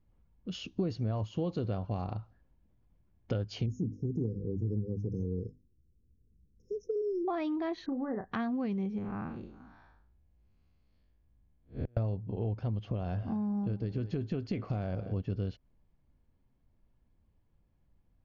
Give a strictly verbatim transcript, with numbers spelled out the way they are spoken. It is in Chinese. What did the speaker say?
为什么要说这段话的情绪铺垫，我觉得没有说到位。这句话应该是为了安慰那些呃，我我看不出来。嗯、对对，就就就这块，我觉得。